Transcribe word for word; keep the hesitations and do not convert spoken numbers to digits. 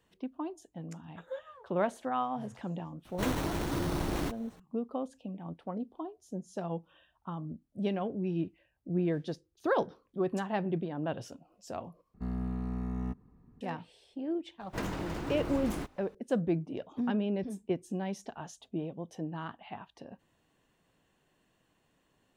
fifty points, and my cholesterol has come down forty points, and glucose came down twenty points. And so, um, you know, we, we are just thrilled with not having to be on medicine. So, yeah. Huge health improvement. It was, it's a big deal. Mm-hmm. I mean, it's, it's nice to us to be able to not have to